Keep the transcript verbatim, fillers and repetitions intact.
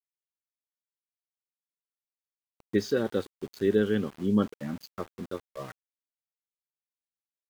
Bisher hat das Prozedere noch niemand ernsthaft hinterfragt.